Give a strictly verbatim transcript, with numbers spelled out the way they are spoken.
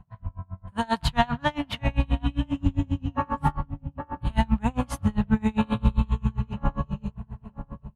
The traveling trees embrace the breeze.